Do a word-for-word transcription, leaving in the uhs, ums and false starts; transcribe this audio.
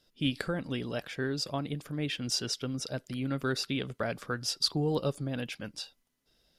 He currently lectures on information systems at the University of Bradford's School of Management.